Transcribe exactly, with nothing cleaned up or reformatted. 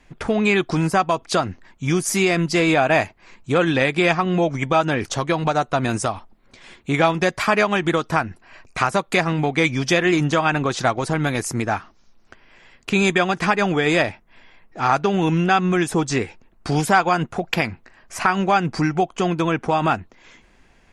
통일군사법전 유씨엠제이 아래 열네 개 항목 위반을 적용받았다면서 이 가운데 탈영을 비롯한 다섯 개 항목의 유죄를 인정하는 것이라고 설명했습니다. 킹이병은 탈영 외에 아동 음란물 소지, 부사관 폭행, 상관 불복종 등을 포함한